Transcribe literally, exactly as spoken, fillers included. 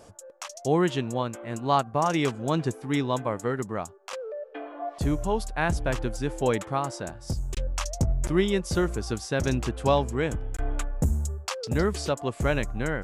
Origin one and lot body of one to three lumbar vertebra. two Post aspect of xiphoid process. three Inch surface of seven to twelve rib. Nerve subplephrenic nerve.